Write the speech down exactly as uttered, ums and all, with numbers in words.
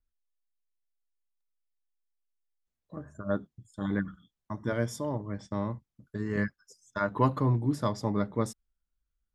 Ouais, ça a, ça a l'air intéressant en vrai ça, hein. Et euh, ça a quoi comme goût? Ça ressemble à quoi? Ça?